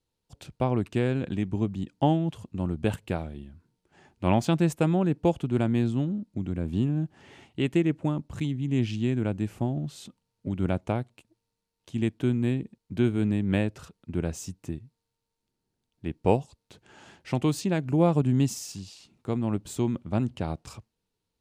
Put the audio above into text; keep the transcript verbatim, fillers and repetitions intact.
par lequel les brebis entrent dans le bercail. Dans l'Ancien Testament, les portes de la maison ou de la ville étaient les points privilégiés de la défense ou de l'attaque qui les tenaient devenaient maîtres de la cité. Les portes chantent aussi la gloire du Messie, comme dans le psaume vingt-quatre.